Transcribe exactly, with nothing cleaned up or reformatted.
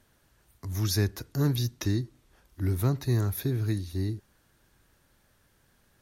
Vous êtes invité le vingt et un février